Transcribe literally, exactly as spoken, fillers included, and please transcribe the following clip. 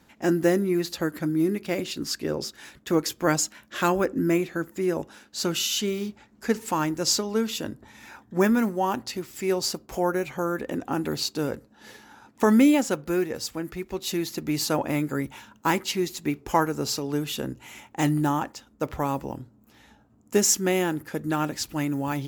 and then used her communication skills to express how it made her feel so she could find the solution. Women want to feel supported, heard, and understood. For me as a Buddhist, when people choose to be so angry, I choose to be part of the solution and not the problem. This man could not explain why he